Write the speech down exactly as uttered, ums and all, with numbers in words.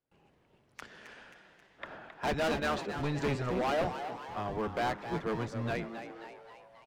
I have not announced Wednesdays in a while. Uh, we're back with our Wednesday night